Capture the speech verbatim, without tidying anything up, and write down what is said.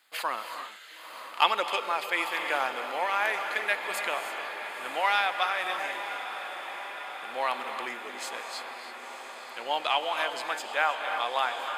front. I'm going to put my faith in God. The more I connect with God, the more I abide in Him, the more I'm going to believe what He says. And I won't have as much doubt in my life.